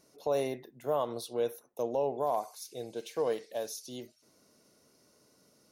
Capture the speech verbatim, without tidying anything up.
played drums with The Low Rocks in Detroit as Steve